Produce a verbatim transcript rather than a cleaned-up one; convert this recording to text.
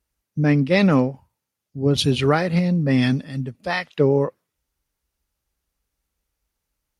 Mangano was his right-hand man and "de facto"